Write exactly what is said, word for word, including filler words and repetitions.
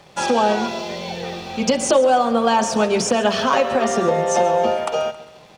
One. You did so well on the last one, you set a high precedent, so